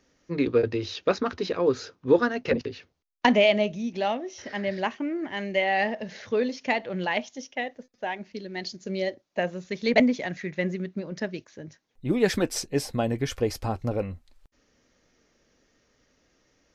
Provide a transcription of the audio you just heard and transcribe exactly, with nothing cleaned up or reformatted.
Über dich. Was macht dich aus? Woran erkenne ich dich? An der Energie, glaube ich, an dem Lachen, an der Fröhlichkeit und Leichtigkeit. Das sagen viele Menschen zu mir, dass es sich lebendig anfühlt, wenn sie mit mir unterwegs sind. Julia Schmitz ist meine Gesprächspartnerin.